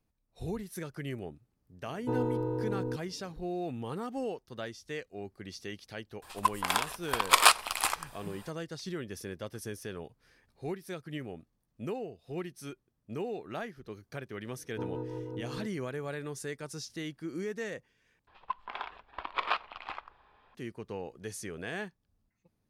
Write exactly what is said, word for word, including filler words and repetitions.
法律学入門ダイナミックな会社法を学ぼうと題してお送りしていきたいと思います。あのいただいた資料にですね、伊達先生の法律学入門ノー法律ノーライフと書かれておりますけれども、やはり我々の生活していく上でということですよね。